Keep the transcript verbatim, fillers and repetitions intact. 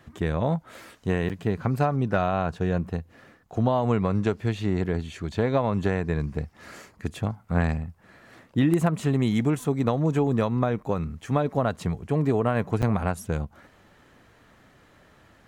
할게요. 예, 이렇게 감사합니다. 저희한테 고마움을 먼저 표시를 해주시고 제가 먼저 해야 되는데 그렇죠? 네. 일이삼칠 님이 이불 속이 너무 좋은 연말권, 주말권 아침. 쫑디 올 한 해 고생 많았어요.